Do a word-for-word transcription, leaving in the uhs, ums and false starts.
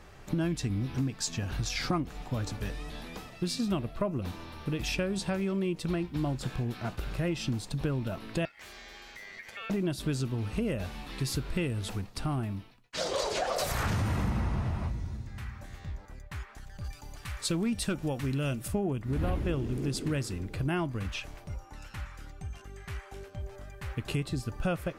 noting that the mixture has shrunk quite a bit. This is not a problem, but it shows how you'll need to make multiple applications to build up depth. The cloudiness visible here disappears with time. So we took what we learnt forward with our build of this resin canal bridge. The kit is the perfect